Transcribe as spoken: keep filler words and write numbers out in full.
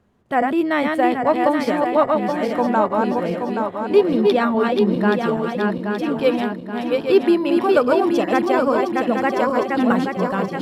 但你哪会知？我讲啥？我我毋是讲老开话，你物件互伊，伊毋敢食，真假啊！伊明明看到我用食甲遮好，用甲遮好，伊嘛是毋敢食。